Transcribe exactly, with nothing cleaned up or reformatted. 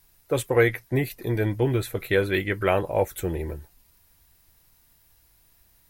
das Projekt nicht in den Bundesverkehrswegeplan aufzunehmen.